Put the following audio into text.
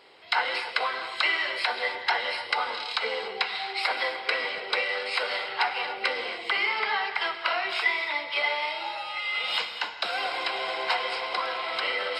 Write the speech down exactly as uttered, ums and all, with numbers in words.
I just wanna feel something, I just wanna feel something really real, so that I can really feel like a person again. I just wanna feel